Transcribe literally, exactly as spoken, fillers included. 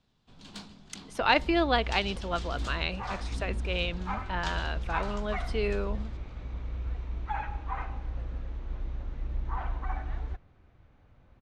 So I feel like I need to level up my exercise game uh, if I want to live too.